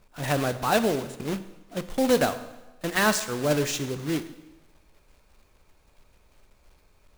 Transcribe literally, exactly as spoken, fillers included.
I had my Bible with me. I pulled it out and asked her whether she would read.